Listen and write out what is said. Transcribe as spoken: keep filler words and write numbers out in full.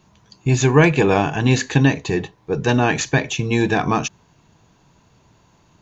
He's a regular and he's connected, but then I expect you knew that much.